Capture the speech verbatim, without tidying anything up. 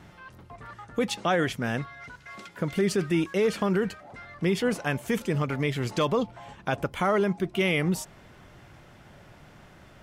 Which Irishman completed the eight hundred metres and fifteen hundred metres double at the Paralympic Games